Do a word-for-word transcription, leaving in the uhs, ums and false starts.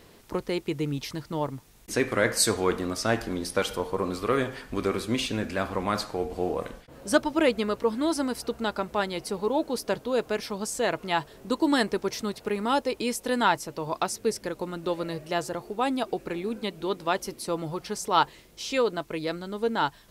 протиепідемічних норм. Цей проект сьогодні на сайті Міністерства охорони здоров'я буде розміщений для громадського обговорення. За попередніми прогнозами, вступна кампанія цього року стартує першого серпня. Документи почнуть приймати із тринадцятого, а списки рекомендованих для зарахування оприлюднять до двадцять сьомого числа. Ще одна приємна новина.